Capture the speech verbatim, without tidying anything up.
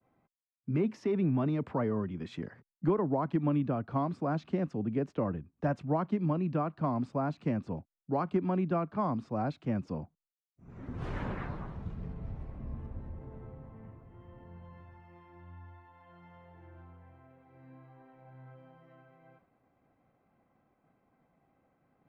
Make saving money a priority this year. Go to rocketmoney.com slash cancel to get started. That's rocketmoney.com slash cancel. rocketmoney.com slash cancel.